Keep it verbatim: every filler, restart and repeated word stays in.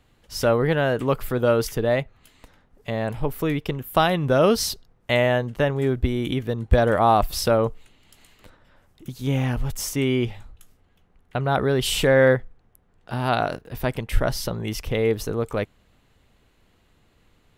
So we're going to look for those today, and hopefully we can find those, and then we would be even better off. So yeah, let's see. I'm not really sure uh, if I can trust some of these caves. They look like